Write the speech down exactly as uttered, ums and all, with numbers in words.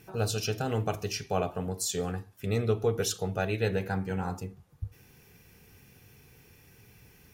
La società non partecipò alla promozione, finendo poi per scomparire dai campionati.